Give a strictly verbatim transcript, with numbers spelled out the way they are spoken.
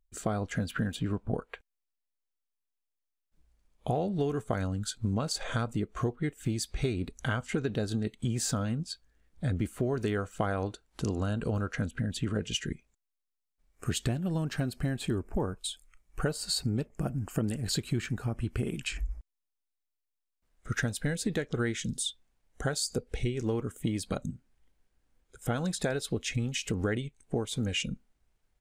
File Transparency Report. All loader filings must have the appropriate fees paid after the designatee signs and before they are filed to the Landowner Transparency Registry. For standalone transparency reports, press the Submit button from the execution copy page. For transparency declarations, press the Pay Loader Fees button. The filing status will change to Ready for Submission.